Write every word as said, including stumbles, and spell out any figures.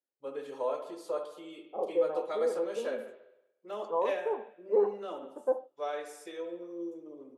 banda de rock, só que quem vai tocar vai ser o meu chefe. Não, Nossa. é, não, vai ser um,